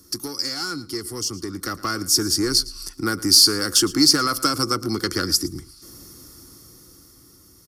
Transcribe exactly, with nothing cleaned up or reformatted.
εάν και εφόσον τελικά πάρει τις ελ σι ες, να τις αξιοποιήσει, αλλά αυτά θα τα πούμε κάποια άλλη στιγμή.